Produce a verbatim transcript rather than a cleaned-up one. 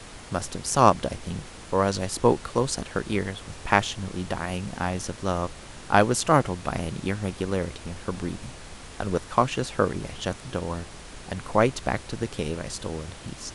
must have sobbed, I think, for as I spoke close at her ears with passionately dying eyes of love, I was startled by an irregularity in her breathing, and with cautious hurry I shut the door, and quite back to the cave I stole in haste.